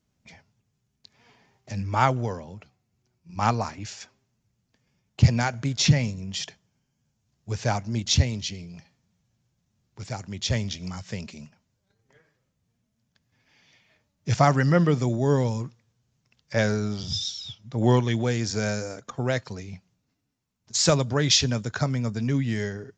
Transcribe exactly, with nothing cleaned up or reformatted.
Okay. And my world, my life, cannot be changed without me changing, without me changing my thinking. If I remember the world as the worldly ways uh, correctly, the celebration of the coming of the new year